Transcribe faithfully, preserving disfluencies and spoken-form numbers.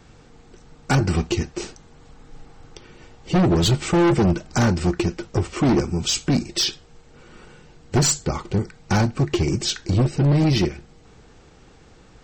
Advocate. He was a fervent advocate of freedom of speech. This doctor advocates euthanasia.